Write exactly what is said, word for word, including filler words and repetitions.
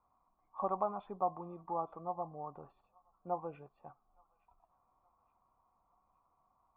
Choroba naszej babuni była to nowa młodość, nowe życie.